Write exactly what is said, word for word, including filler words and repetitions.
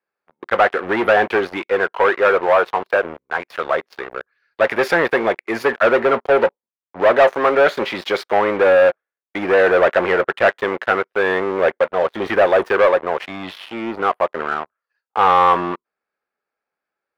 come back to Reva enters the inner courtyard of the Lars homestead and ignites her lightsaber. Like, at this time, you think, like, is there, are they going to pull the rug out from under us and she's just going to be there to, like, I'm here to protect him kind of thing? Like, but no, as soon as you see that lightsaber out, like, no, she's, she's not fucking around. Um,